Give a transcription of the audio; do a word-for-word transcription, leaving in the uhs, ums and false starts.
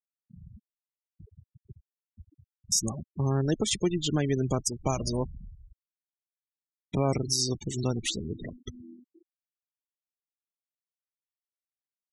No, najprościej powiedzieć, że mają jeden bardzo, bardzo, bardzo pożądany przeze mnie drop.